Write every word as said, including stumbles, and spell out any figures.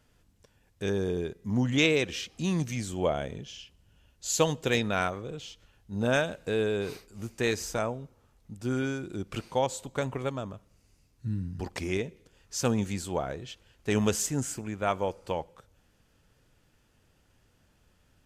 Uh, mulheres invisuais são treinadas na uh, detecção de, uh, precoce do cancro da mama. Hum. Porquê? São invisuais, têm uma sensibilidade ao toque